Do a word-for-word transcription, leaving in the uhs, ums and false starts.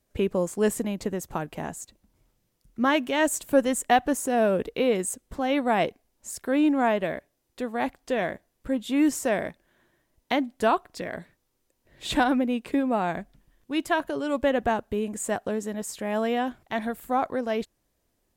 peoples listening to this podcast. My guest for this episode is playwright, screenwriter, director, producer, and doctor, Shamini Kumar. We talk a little bit about being settlers in Australia and her fraught relationship.